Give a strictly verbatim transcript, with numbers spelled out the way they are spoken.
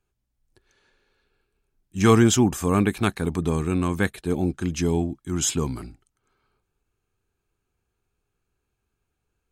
Juryns ordförande knackade på dörren och väckte onkel Joe ur slummen.